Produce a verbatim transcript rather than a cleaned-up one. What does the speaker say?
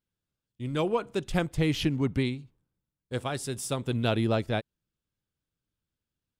You know what the temptation would be if I said something nutty like that?